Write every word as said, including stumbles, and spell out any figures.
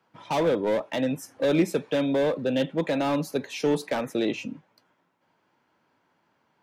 However, and in early September, the network announced the show's cancellation.